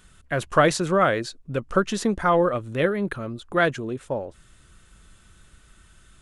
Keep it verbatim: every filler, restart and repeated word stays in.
As prices rise, the purchasing power of their incomes gradually falls.